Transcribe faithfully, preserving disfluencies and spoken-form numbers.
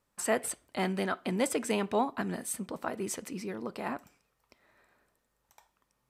assets. And then in this example, I'm going to simplify these so it's easier to look at.